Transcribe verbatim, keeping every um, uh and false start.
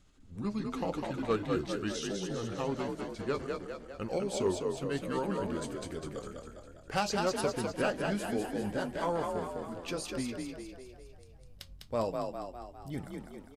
really complicated ideas based solely on how they fit together, and also to make your own ideas fit together better. Passing up something that useful and that powerful would just be, well, you know.